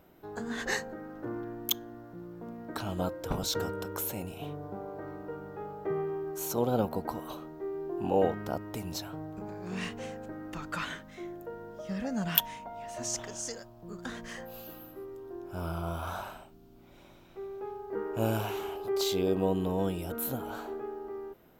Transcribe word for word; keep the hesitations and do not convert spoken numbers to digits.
構ってほしかったくせに。空のここもう立ってんじゃん。バカ、やるなら優しくしろ。ああ、ああ、注文の多いやつだ。